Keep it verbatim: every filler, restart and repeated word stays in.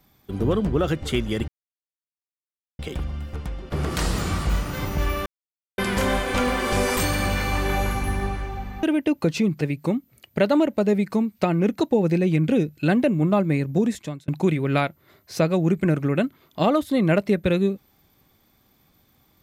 வரும் உலகச் செய்தி அறிக்கை. கன்சர்வேட்டிவ் கட்சியின் தவிக்கும் பிரதமர் பதவிக்கும் தான் நிற்கப் போவதில்லை என்று லண்டன் முன்னாள் மேயர் போரிஸ் ஜான்சன் கூறியுள்ளார். சக உறுப்பினர்களுடன் ஆலோசனை நடத்திய பிறகு